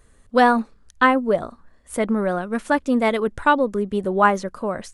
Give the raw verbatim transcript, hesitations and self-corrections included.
"Well, I will," said Marilla, reflecting that it would probably be the wiser course.